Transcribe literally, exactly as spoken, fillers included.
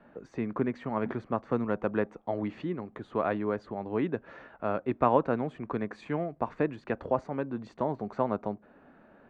c'est une connexion avec le smartphone ou la tablette en Wi-Fi, donc que ce soit iOS ou Android. Euh, et Parrot annonce une connexion parfaite jusqu'à trois cents mètres de distance, donc ça on attend